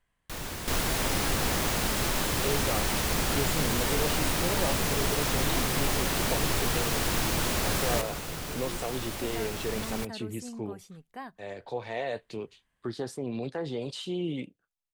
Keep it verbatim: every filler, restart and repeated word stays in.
Esatto, io sono in motivazione a essa noção de ter gerenciamento de risco é, correto, porque assim, muita gente